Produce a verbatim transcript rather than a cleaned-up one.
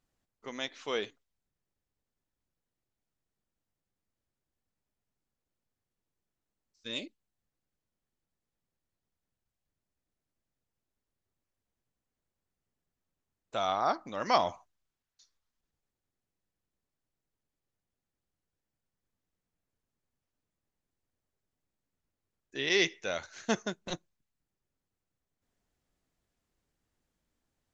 Como é que foi? Sim? Tá, normal. Eita.